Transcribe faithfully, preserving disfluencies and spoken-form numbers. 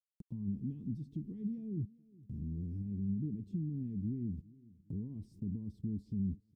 on Mountain District Radio, and we're having a bit of a chinwag with Ross the Boss Wilson